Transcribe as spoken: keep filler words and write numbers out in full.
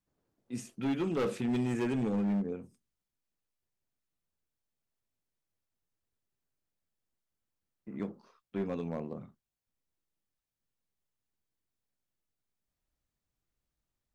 İs- Duydum da filmini izledim mi onu bilmiyorum. Yok, duymadım vallahi.